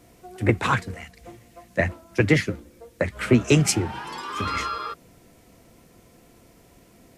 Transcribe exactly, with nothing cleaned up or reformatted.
to be part of that, that tradition, that creative tradition.